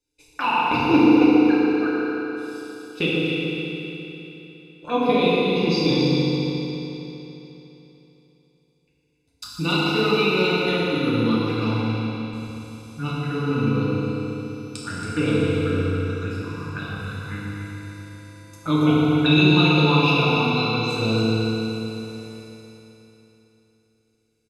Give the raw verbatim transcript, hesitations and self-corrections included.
Okay, interesting. Not sure I'm into that character very much, though. Not sure I'm into it. Alright, we could at least put this one on that right here. Okay, I didn't like the watch that one. That was, uh...